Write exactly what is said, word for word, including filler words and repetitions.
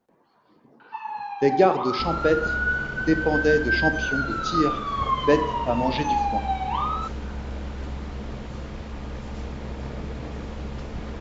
Les gardes champêtres dépendaient de champions de tir, bêtes à manger du foin.